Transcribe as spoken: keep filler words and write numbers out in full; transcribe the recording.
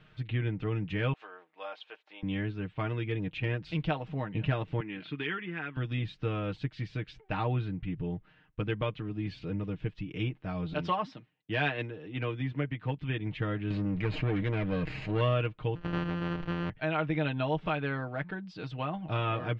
Executed and thrown in jail for the last fifteen years. They're finally getting a chance. In California. In California. Yeah. So they already have released uh, sixty-six thousand people, but they're about to release another fifty-eight thousand. That's awesome. Yeah, and, you know, these might be cultivating charges, and guess what? You're going to have a flood of cultivating. And are they going to nullify their records as well? Uh, I